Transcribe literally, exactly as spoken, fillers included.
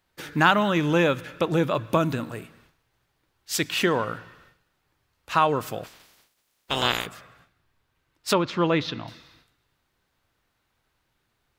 not only live, but live abundantly, secure, powerful, alive. So it's relational.